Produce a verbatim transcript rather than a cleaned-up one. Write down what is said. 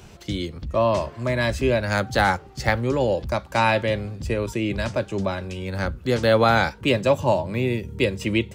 ทีมก็ไม่น่าเชื่อนะครับจากแชมป์ยุโรปกลับกลายเป็นเชลซีนะปัจจุบันนี้นะครับเรียกได้ว่าเปลี่ยนเจ้าของนี่เปลี่ยนชีวิต